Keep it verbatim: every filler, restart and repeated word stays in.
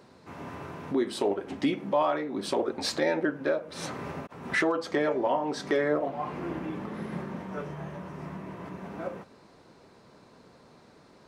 We've sold it in deep body, we've sold it in standard depths, short scale, long scale.